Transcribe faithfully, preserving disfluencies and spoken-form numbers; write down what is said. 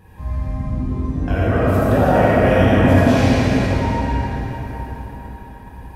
A rough diagram